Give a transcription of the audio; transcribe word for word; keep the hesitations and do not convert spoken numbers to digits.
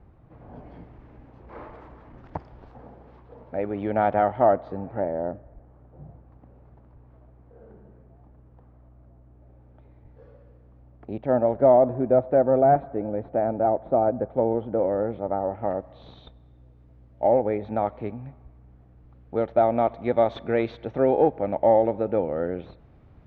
May we unite our hearts in prayer. Eternal God, who dost everlastingly stand outside the closed doors of our hearts, always knocking, wilt thou not give us grace to throw open all of the doors